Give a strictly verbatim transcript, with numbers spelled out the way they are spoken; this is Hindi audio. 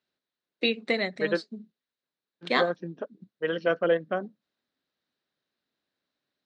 पीटते रहते हैं मिडिल उसको। क्या? क्लास इंसान मिडिल क्लास वाला इंसान